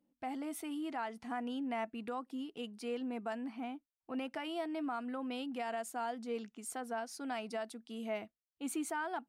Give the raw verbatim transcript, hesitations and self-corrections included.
पहले से ही राजधानी नेपिडो की एक जेल में बंद हैं। उन्हें कई अन्य मामलों में ग्यारह साल जेल की सज़ा सुनाई जा चुकी है। इसी साल